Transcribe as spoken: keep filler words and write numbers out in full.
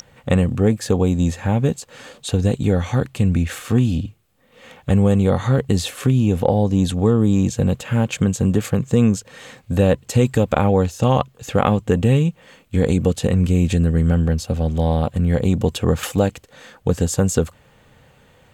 and it breaks away these habits so that your heart can be free. And when your heart is free of all these worries and attachments and different things that take up our thought throughout the day, you're able to engage in the remembrance of Allah, and you're able to reflect with a sense of